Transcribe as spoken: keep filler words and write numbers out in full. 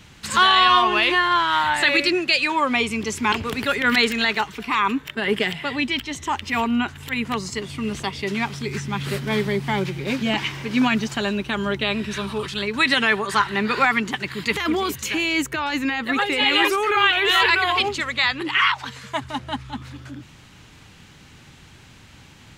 today, oh, are we? No. So we didn't get your amazing dismount, but we got your amazing leg up for Cam. There you go. But we did just touch on three positives from the session. You absolutely smashed it. Very, very proud of you. Yeah. Would you mind just telling the camera again? Because unfortunately, we don't know what's happening, but we're having technical difficulties. There was today. Tears, guys, and everything. It was all right. I can picture again. Ow!